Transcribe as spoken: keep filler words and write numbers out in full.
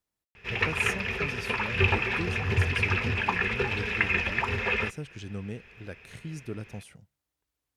On passe sans transition aux deux industries sur lesquelles je vais venir avec vous aujourd'hui, un passage que j'ai nommé la crise de l'attention.